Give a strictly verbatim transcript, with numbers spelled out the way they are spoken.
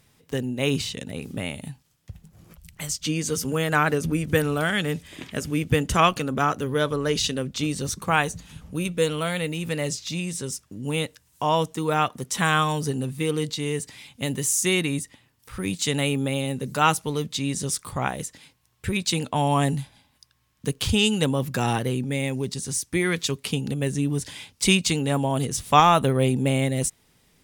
the nation. Amen. As Jesus went out, as we've been learning, as we've been talking about the revelation of Jesus Christ, we've been learning even as Jesus went all throughout the towns and the villages and the cities, preaching, amen, the gospel of Jesus Christ, preaching on the kingdom of God, amen, which is a spiritual kingdom, as he was teaching them on his Father, amen, as